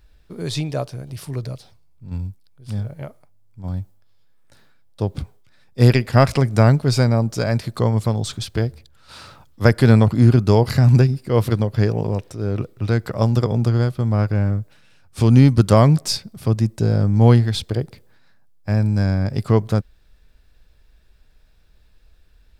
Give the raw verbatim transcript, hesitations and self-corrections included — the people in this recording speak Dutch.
zien dat, die voelen dat. Mm. Dus, ja. Uh, ja. Mooi. Top. Erik, hartelijk dank. We zijn aan het eind gekomen van ons gesprek. Wij kunnen nog uren doorgaan, denk ik, over nog heel wat uh, leuke andere onderwerpen. Maar uh, voor nu bedankt voor dit uh, mooie gesprek. En uh, ik hoop dat